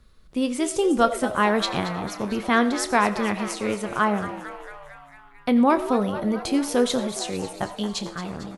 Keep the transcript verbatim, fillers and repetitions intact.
The existing books of Irish annals will be found described in our Histories of Ireland, and more fully in the two social histories of ancient Ireland.